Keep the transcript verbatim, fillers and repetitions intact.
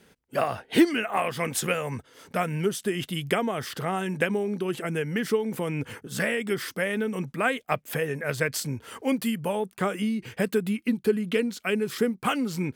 Ja, Himmelarsch und Zwirn! Dann müsste ich die Gammastrahlendämmung durch eine Mischung von Sägespänen und Bleiabfällen ersetzen. Und die Bord-K I hätte die Intelligenz eines Schimpansen.